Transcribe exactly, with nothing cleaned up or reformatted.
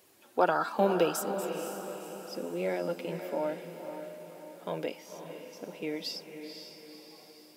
what our home base is. So we are looking for home base. So here's